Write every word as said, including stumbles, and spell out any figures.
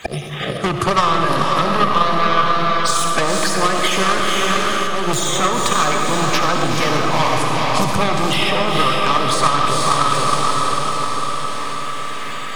He put on an Under Armour Spanx-like shirt. It was so tight when he tried to get it off, he pulled his shoulder out of socket.